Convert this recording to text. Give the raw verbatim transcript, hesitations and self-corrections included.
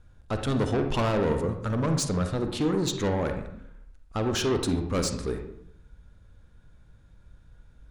I turned the whole pile over, and amongst them I found a curious drawing. I will show it to you presently.